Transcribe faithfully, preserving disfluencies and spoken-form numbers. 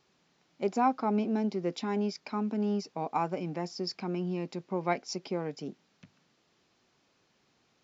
it's our commitment to the Chinese companies or other investors coming here to provide security